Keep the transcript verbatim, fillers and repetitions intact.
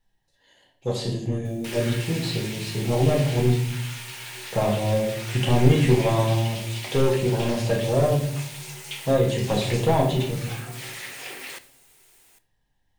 Genre, c'est devenu l'habitude, c'est c'est normal pour lui. Car euh, tu t'ennuies, tu ouvres un TikTok, tu ouvres un Instagram, ouais, et tu passes le temps un petit peu.